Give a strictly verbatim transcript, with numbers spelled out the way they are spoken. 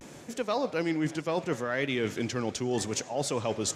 We've developed, I mean, we've developed a variety of internal tools which also help us